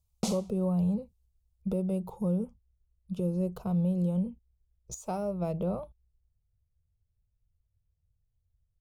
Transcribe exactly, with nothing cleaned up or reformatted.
Bobi Wine, Bebe Cool, Jose Chameleone, Salvador